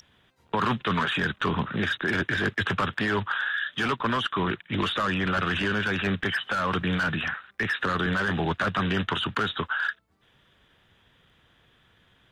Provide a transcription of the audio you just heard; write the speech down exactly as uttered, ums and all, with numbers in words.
corrupto, no es cierto, este, este, este partido, yo lo conozco, y Gustavo, y en las regiones hay gente extraordinaria, extraordinaria, en Bogotá también, por supuesto.